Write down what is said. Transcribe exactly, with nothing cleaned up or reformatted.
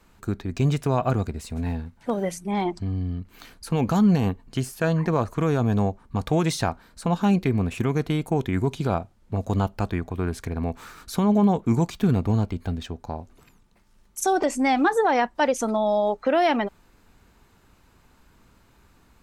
という現実はあるわけですよね。そうですね。うん、その元年実際にでは黒い雨の、まあ、当事者その範囲というものを広げていこうという動きが行ったということですけれども、その後の動きというのはどうなっていったんでしょうか。そうですね、まずはやっぱりその黒い雨の